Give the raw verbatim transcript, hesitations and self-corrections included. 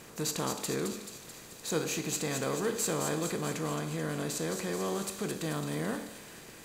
this top tube so that she could stand over it. So I look at my drawing here and I say, okay, well, let's put it down there.